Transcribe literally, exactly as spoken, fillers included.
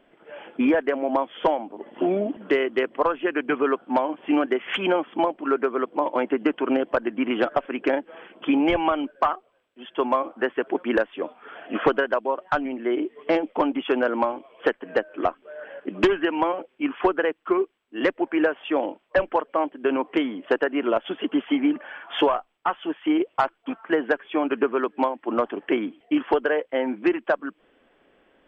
il y a des moments sombres où des, des projets de développement, sinon des financements pour le développement, ont été détournés par des dirigeants africains qui n'émanent pas justement de ces populations. Il faudrait d'abord annuler inconditionnellement cette dette-là. Deuxièmement, il faudrait que les populations importantes de nos pays, c'est-à-dire la société civile, soient associées à toutes les actions de développement pour notre pays. Il faudrait un véritable